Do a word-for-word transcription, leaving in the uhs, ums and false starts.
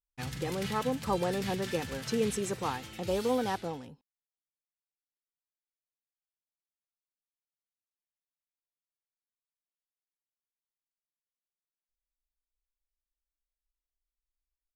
Gambling problem? Call one eight hundred gambler. T N Cs apply. Available in app only.